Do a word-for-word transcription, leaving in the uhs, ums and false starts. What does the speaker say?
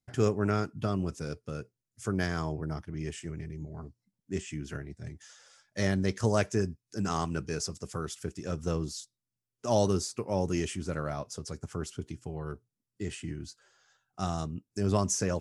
to it. We're not done with it, but for now, we're not going to be issuing any more issues or anything. And they collected an omnibus of the first fifty of those, all those, all the issues that are out. So it's like the first fifty-four issues. Um, it was on sale